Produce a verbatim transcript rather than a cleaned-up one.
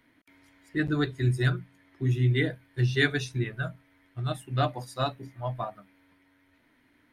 Следовательсем пуҫиле ӗҫе вӗҫленӗ, ӑна суда пӑхса тухма панӑ.